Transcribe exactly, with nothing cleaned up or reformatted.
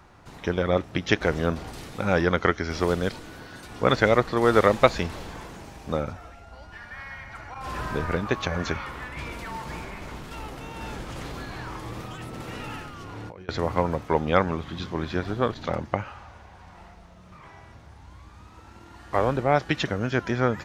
¿Qué le hará al pinche camión? Ah, yo no creo que se sube en él. Bueno, si agarra estos güeyes de rampa, sí. Nada. De frente, chance. Oh, ya se bajaron a plomearme los pinches policías. Eso es trampa. ¿A dónde vas, pinche camión? Si a ti es